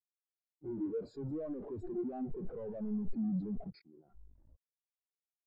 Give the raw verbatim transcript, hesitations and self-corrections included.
In diverse zone queste piante trovano un utilizzo in cucina.